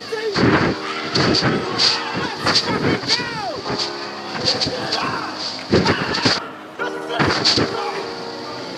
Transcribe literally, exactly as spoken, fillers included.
Let's fucking go!